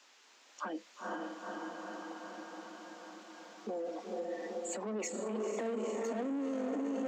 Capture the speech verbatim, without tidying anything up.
はい。もうすごいですね。一体それに